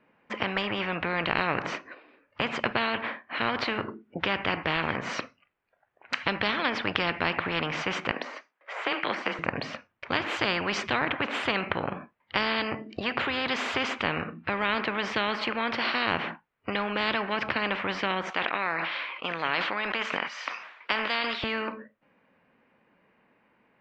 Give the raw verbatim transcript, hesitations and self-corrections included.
and maybe even burned out. It's about how to get that balance. And balance we get by creating systems, simple systems. Let's say we start with simple and you create a system around the results you want to have, no matter what kind of results that are in life or in business. And then you